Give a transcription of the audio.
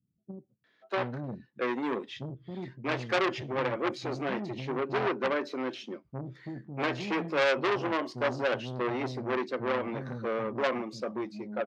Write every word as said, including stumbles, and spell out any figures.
Так, э, не очень. Значит, короче говоря, вы все знаете, чего делать, давайте начнем. Значит, э, должен вам сказать, что если говорить о главных, э, главном событии,